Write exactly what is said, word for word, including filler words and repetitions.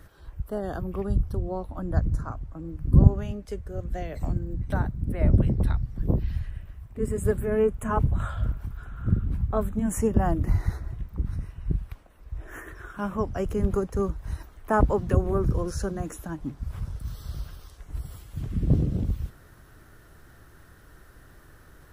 There, I'm going to walk on that top. I'm going to go there on that very top. This is the very top of New Zealand. I hope I can go to top of the world also next time.